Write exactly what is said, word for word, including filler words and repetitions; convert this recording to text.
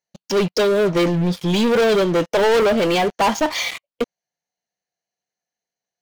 y todo de mis libros donde todo lo genial pasa.